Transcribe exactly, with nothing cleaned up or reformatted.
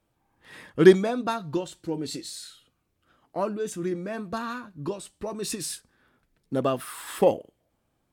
Remember God's promises. Always remember God's promises. Number four,